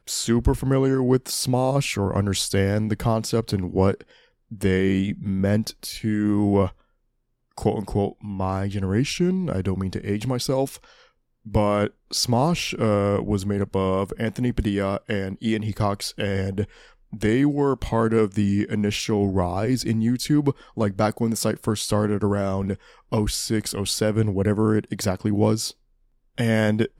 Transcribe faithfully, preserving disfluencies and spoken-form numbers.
super familiar with Smosh or understand the concept and what they meant to quote unquote my generation. I don't mean to age myself, but Smosh uh, was made up of Anthony Padilla and Ian Hecox, and they were part of the initial rise in YouTube, like back when the site first started around oh six, oh seven, whatever it exactly was. And